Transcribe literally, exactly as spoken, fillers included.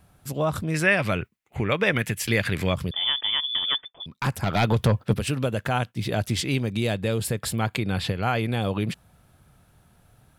לברוח מזה, אבל הוא לא באמת הצליח לברוח מזה. את הרג אותו, ופשוט בדקה ה-תשעים הגיע דאוס אקס מאקינה שלה, הנה ההורים